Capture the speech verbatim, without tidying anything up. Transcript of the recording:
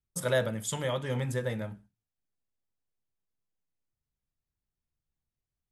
غلابه نفسهم يقعدوا يومين زياده يناموا.